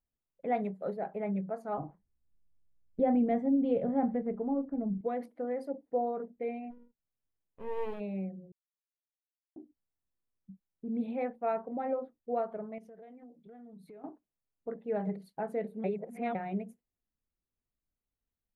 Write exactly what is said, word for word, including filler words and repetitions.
el año, o sea, el año pasado. Y a mí me ascendí, o sea, empecé como con un puesto de soporte, eh, y mi jefa como a los cuatro meses renu- renunció porque iba a hacer, a hacer su maestría en